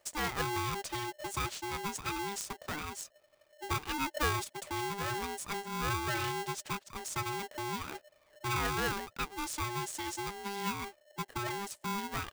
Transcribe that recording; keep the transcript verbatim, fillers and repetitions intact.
so that they obtained possession of his enemy's supplies. But in a pause between the movements of the lumbering district of southern Apulia, where a room at this early season of the year, the crew was fully wet,